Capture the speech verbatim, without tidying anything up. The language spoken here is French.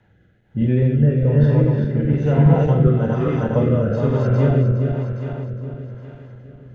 Il est né dans son légèrement endommagé pendant la Seconde Guerre mondiale.